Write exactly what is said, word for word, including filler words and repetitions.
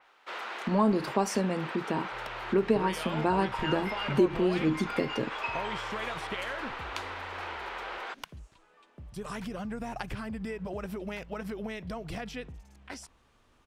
Moins de trois semaines plus tard, l'opération Barracuda dépose le dictateur. Did I get under that? I kinda did, but what if it went? What if it went? Don't catch it. I